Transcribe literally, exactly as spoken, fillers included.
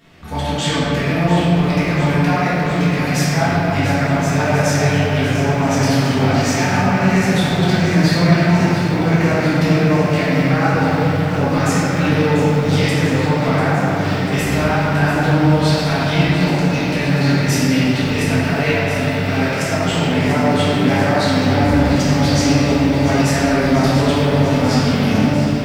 Construcción. Tenemos política monetaria, política fiscal y la capacidad de hacer reformas estructurales. Cada una de ellas en su justa dimensión un mercado interno que animado por más empleo y este mejor pagado está dándonos aliento en términos de crecimiento. Esta tarea a la que estamos obligados, obligados, obligados, lo que estamos haciendo un país cada vez más próspero, más equilibrado.